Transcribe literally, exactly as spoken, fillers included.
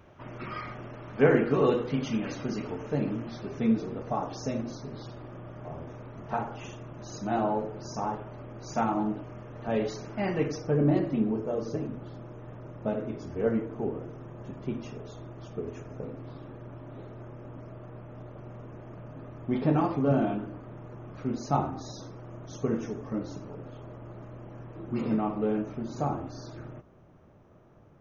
very good teaching us physical things, the things of the five senses, of touch, smell, sight, sound, taste, and experimenting with those things. But it's very poor to teach us spiritual things. We cannot learn through science spiritual principles. We cannot learn through science